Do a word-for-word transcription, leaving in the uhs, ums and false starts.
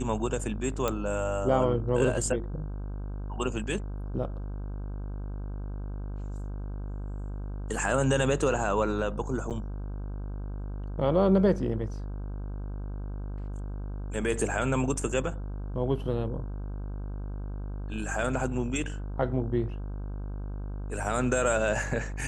موجودة في البيت ولا لا مش موجودة ولا في أساسا البيت، لا. موجودة في البيت؟ لا. الحيوان ده نباتي ولا ولا باكل لحوم؟ آه لا، نباتي نباتي. نباتي. الحيوان ده موجود في غابة؟ موجود في الغابة آه. الحيوان ده حجمه كبير؟ حجمه كبير. الحيوان ده ر-